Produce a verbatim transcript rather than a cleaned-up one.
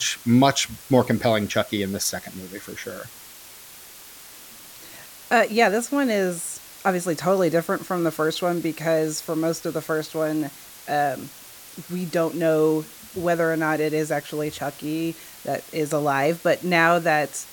much more compelling Chucky in this second movie for sure. Uh, yeah, this one is obviously totally different from the first one because for most of the first one, um, we don't know whether or not it is actually Chucky that is alive. But now that